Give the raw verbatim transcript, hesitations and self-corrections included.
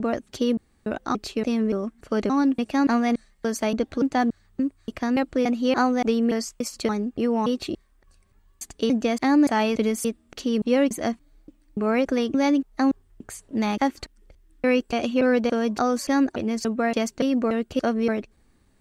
birthday to the view for the on account and then beside the plug tab you can play and here and then the music is join you want each it just and size to the seat key here is a bird click then and next after here the also is a bird just a bird of your